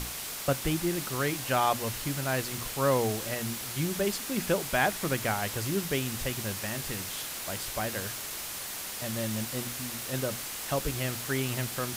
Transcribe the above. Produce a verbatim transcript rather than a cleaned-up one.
but they did a great job of humanizing Crow, and you basically felt bad for the guy because he was being taken advantage by Spider, and then and he ended up helping him, freeing him from